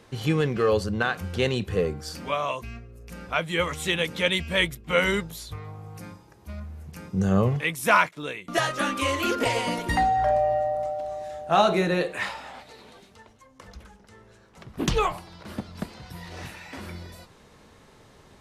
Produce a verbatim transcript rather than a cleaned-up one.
Human girls and not guinea pigs. Well, have you ever seen a guinea pig's boobs? No. Exactly. The drunk guinea pig. I'll get it.